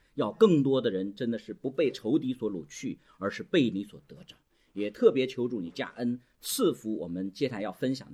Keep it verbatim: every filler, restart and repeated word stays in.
要更多的人真的是不被仇敌所掳去，而是被你所得着。也特别求主你加恩赐福我们接下来要分享的